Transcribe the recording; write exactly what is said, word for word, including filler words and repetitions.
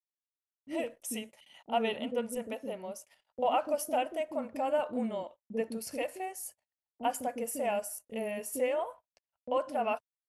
Sí, a ver, entonces empecemos. O acostarte con cada uno de tus jefes hasta que seas eh, C E O o trabajar